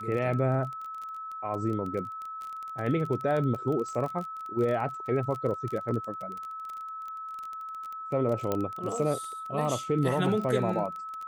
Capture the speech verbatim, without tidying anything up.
كلعبه عظيمه بجد. انا ميكا كنت قاعد مخنوق الصراحه، وقعدت خليني افكر وافتكر الافلام اللي اتفرجت عليها. تسلم يا باشا والله، بس انا خلاص اعرف ماشي، فيلم احنا رعب نتفرج مع ممكن بعض.